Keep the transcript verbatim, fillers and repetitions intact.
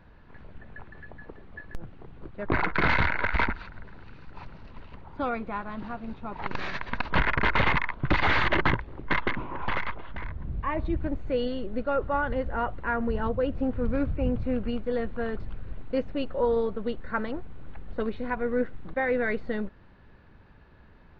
Sorry, Dad, I'm having trouble there. As you can see, the goat barn is up and we are waiting for roofing to be delivered this week or the week coming. So we should have a roof very, very soon.